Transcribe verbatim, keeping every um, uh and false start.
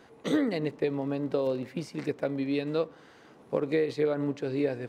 en este momento difícil que están viviendo, porque llevan muchos días de